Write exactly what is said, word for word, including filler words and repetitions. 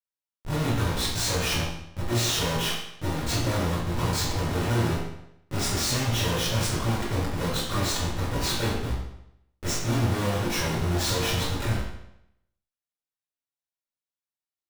When it comes to session, this church, together with the consequent behavior, is the same church as the Greek Orthodox priesthood of its faith. It's even more arbitrary than the sessions became.